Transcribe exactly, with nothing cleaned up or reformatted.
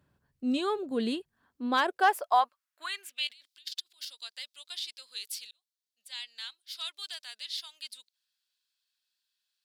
নিয়মগুলি Marcus of কুইন্সবেরির পৃষ্ঠপোষকতায় প্রকাশিত হয়েছিল, যার নাম সর্বদা তাদের সঙ্গে যুক্ত।